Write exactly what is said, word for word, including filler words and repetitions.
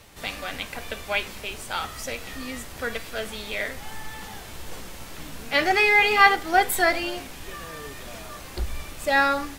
penguin and cut the white face off so I can use it for the fuzzy ear. And then I already had a blood study. So